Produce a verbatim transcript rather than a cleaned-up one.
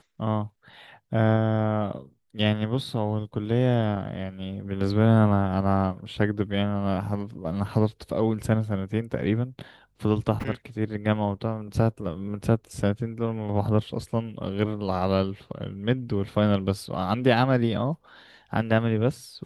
اه. آه يعني بص، هو الكلية يعني بالنسبة لي، أنا أنا مش هكدب يعني، أنا حضرت أنا حضرت في أول سنة سنتين تقريبا. فضلت أحضر مم. كتير الجامعة وبتاع، من ساعة من ساعة السنتين دول ما بحضرش أصلا غير على الف- الميد والفاينل بس. عندي عملي اه عندي عملي بس.